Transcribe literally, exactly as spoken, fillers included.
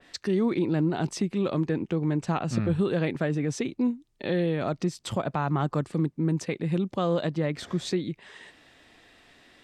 skrive en eller anden artikel om den dokumentar, så mm. behøvede jeg rent faktisk ikke at se den. Øh, og det tror jeg bare er meget godt for mit mentale helbred, at jeg ikke skulle se